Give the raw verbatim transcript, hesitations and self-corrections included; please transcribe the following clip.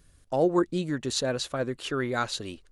All were eager to satisfy their curiosity,